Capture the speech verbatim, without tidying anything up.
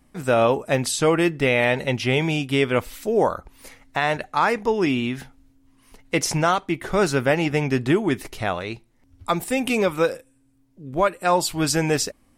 though, and so did Dan, and Jamie gave it a four. And I believe it's not because of anything to do with Kelly. I'm thinking of the what else was in this